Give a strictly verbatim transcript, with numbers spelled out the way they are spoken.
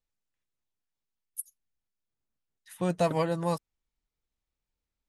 Foi, eu tava olhando uma.